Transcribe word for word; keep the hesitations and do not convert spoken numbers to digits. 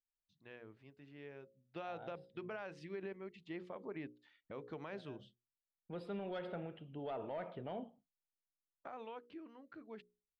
É, o Vintage é, da, Ah, da- do sim. Brasil, ele é meu D J favorito. É o que eu mais É. ouço. Você não gosta muito do Alok, não? A Loki eu nunca gostei.